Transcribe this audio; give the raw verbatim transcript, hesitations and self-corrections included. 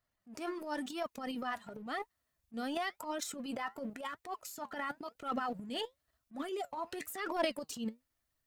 मध्यमवर्गीय परिवारहरूमा नयाँ कर सुविधाको व्यापक सकारात्मक प्रभाव हुने मैले अपेक्षा गरेको थिइनँ।